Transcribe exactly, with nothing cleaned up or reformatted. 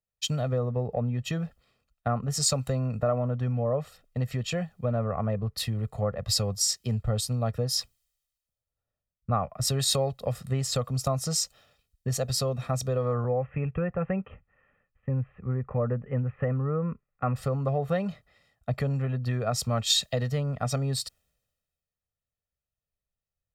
available on YouTube. Um, this is something that I want to do more of in the future whenever I'm able to record episodes in person like this. Now, as a result of these circumstances, this episode has a bit of a raw feel to it, I think. Since we recorded in the same room and filmed the whole thing, I couldn't really do as much editing as I'm used to.